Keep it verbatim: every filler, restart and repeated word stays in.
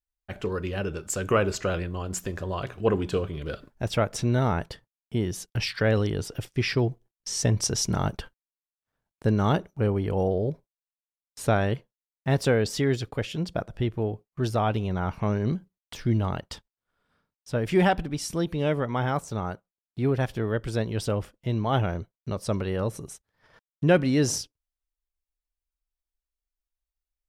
already added it. So great Australian minds think alike. What are we talking about? That's right. Tonight is Australia's official census night. The night where we all say, answer a series of questions about the people residing in our home tonight. So if you happen to be sleeping over at my house tonight, you would have to represent yourself in my home, not somebody else's. Nobody is